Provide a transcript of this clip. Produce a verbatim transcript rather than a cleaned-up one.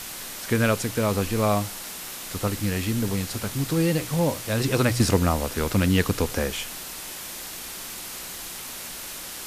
z generace, která zažila totalitní režim nebo něco, tak mu to je, jako, já, já to nechci srovnávat, jo, to není jako to též.